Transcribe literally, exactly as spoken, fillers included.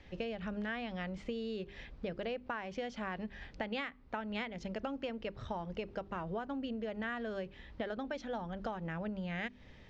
แกอย่าทำหน้าอย่างนั้นสิเดี๋ยวก็ได้ไปเชื่อฉันแต่เนี่ยตอนเนี้ยเดี๋ยวฉันก็ต้องเตรียมเก็บของเก็บกระเป๋าเพราะว่าต้องบินเดือนหน้าเลยเดี๋ยวเราต้องไปฉลองกันก่อนนะวันนี้